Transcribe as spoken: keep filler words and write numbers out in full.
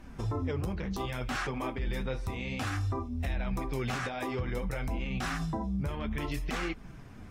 Eu nunca tinha visto uma beleza assim. Era muito linda e olhou pra mim. Não acreditei.